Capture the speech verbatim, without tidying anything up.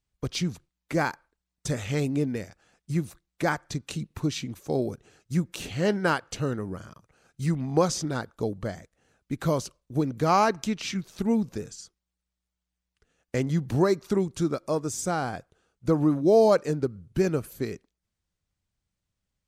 But you've got to hang in there. You've got to keep pushing forward. You cannot turn around. You must not go back, because when God gets you through this and you break through to the other side, the reward and the benefit